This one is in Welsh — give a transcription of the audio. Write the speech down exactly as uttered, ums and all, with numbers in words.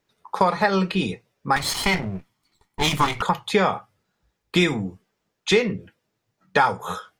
Corhelgi, maes llyn, ei foicotio, giw, gin, dawch.